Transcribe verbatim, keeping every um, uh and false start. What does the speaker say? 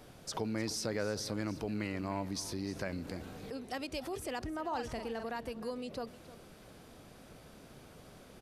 Scommessa che adesso viene un po' meno, visti i tempi. Avete forse la prima volta che lavorate gomito a